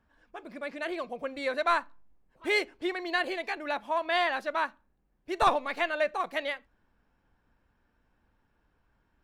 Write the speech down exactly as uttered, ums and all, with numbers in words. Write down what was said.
มันเป็นคือมันคือหน้าที่ของผมคนเดียวใช่ป่ะพี่พี่ไม่มีหน้าที่ในการดูแลพ่อแม่แล้วใช่ป่ะพี่ตอบผมมาแค่นั้นเลยตอบแค่นี้